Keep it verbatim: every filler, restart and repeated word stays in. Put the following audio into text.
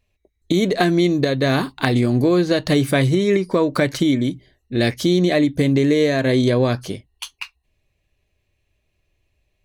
Idi Amin Dada aliongoza taifa hili kwa ukatili, lakini alipendelea raia wake.